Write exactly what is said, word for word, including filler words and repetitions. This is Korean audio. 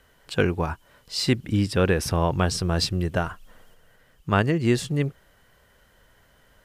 절과 십이 절에서 말씀하십니다. 만일 예수님